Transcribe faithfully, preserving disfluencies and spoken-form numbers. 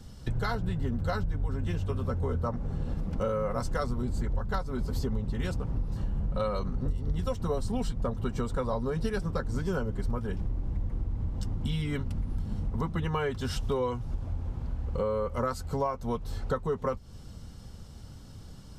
Каждый день, каждый божий день что-то такое там э, рассказывается и показывается, всем интересно. Э, не, не то, чтобы слушать там, кто что сказал, но интересно так, за динамикой смотреть. И вы понимаете, что э, расклад, вот какой процент